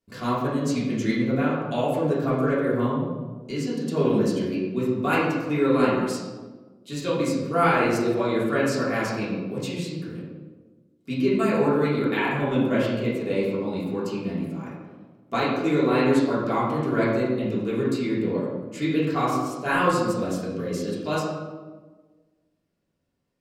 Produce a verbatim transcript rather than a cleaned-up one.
Confidence you've been dreaming about, all from the comfort of your home, isn't a total mystery with Byte clear aligners. Just don't be surprised if all your friends start asking, what's your secret? Begin by ordering your at-home impression kit today for only fourteen ninety-five. Byte clear aligners are doctor-directed and delivered to your door. Treatment costs thousands less than braces, plus